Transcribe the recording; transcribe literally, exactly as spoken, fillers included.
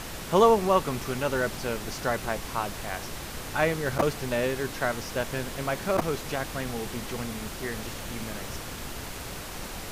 Hello and welcome to another episode of the Stripe Hype Podcast. I am your host and editor, Travis Steffen, and my co-host, Jack Lane, will be joining me here in just a few minutes.